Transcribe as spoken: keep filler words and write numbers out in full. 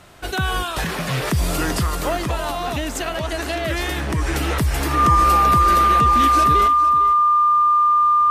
Oh, il va réussir à la cadrer.